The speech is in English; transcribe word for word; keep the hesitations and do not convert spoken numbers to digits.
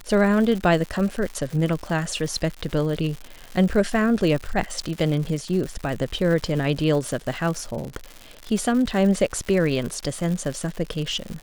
surrounded by the comforts of middle-class respectability, and profoundly oppressed even in his youth by the Puritan ideals of the household, he sometimes experienced a sense of suffocation.